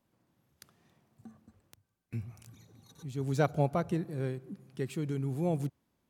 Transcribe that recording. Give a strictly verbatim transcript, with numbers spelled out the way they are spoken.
Je ne vous apprends pas quelque chose de nouveau en vous